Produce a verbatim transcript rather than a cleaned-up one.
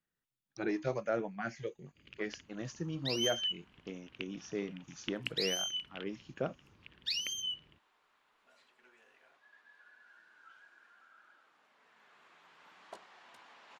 Pero yo te voy a contar algo más loco, que es en este mismo viaje que, que hice en diciembre a, a Bélgica,